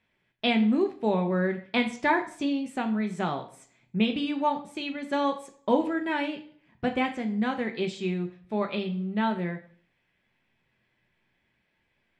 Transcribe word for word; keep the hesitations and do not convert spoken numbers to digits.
and move forward and start seeing some results. Maybe you won't see results overnight, but that's another issue for another